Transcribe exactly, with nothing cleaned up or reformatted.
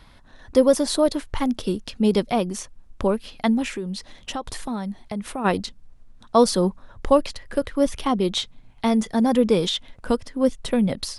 There was a sort of pancake made of eggs, pork, and mushrooms chopped fine and fried. Also, pork cooked with cabbage, and another dish cooked with turnips.